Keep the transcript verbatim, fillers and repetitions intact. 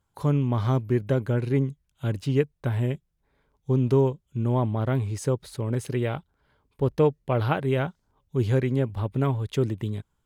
ᱡᱚᱠᱷᱚᱱ ᱢᱟᱦᱟᱵᱤᱨᱫᱟᱹᱜᱟᱲ ᱨᱤᱧ ᱟᱹᱨᱡᱤᱭᱮᱫ ᱛᱟᱦᱮᱸ ᱩᱱᱫᱚ ᱱᱚᱶᱟ ᱢᱟᱨᱟᱝ ᱦᱤᱥᱟᱹᱵ ᱥᱟᱬᱮᱥ ᱨᱮᱭᱟᱜ ᱯᱚᱛᱚᱵ ᱯᱟᱲᱦᱟᱜ ᱨᱮᱭᱟᱜ ᱩᱭᱦᱟᱹᱨ ᱤᱧᱮ ᱵᱷᱟᱵᱽᱱᱟ ᱦᱚᱪᱚ ᱞᱤᱫᱤᱧᱟ ᱾